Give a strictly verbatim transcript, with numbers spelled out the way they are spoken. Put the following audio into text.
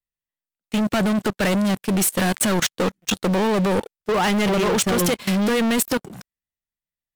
tým pádom to pre mňa keby stráca už to, čo to bolo, lebo, lebo už proste to je mesto,